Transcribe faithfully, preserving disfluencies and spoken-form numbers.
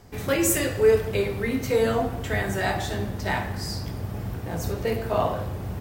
Replace it with a retail transaction tax. That's what they call it.